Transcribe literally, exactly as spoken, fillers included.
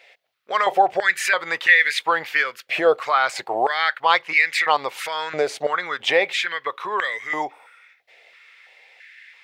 one oh four point seven The Cave is Springfield's pure classic rock. Mike the Intern on the phone this morning with Jake Shimabukuro, who